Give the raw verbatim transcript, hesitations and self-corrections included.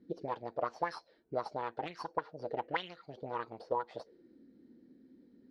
пятимерный процесс для основы принципов, закрепленных международным сообществом.